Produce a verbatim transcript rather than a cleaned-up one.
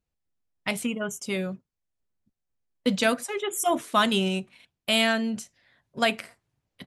I see those too. The jokes are just so funny and like